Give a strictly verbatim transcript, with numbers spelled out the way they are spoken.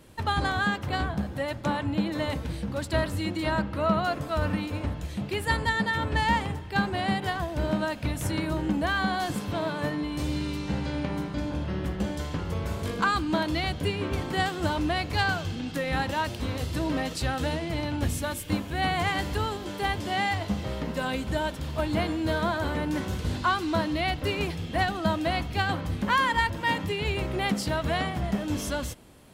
Balaka te parnile, costersi di accorcorri, chi s'andana a me camera, va che si una spalli. A manetti della mega, te arachie, tu me c'aven, sa stipetu te te, dai dat o lenan. A manetti della mega, arach me dig ne c'aven, sa